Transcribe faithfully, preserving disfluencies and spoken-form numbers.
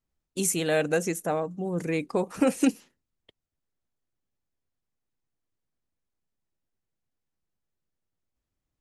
Y sí, la verdad sí estaba muy rico.